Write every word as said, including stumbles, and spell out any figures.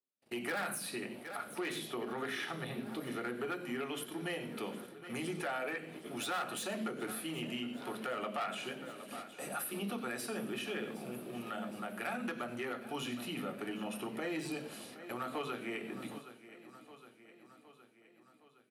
E grazie a questo rovesciamento, mi verrebbe da dire, lo strumento militare usato sempre per fini di portare alla pace ha finito per essere invece un, una, una grande bandiera positiva per il nostro paese. È una cosa che, di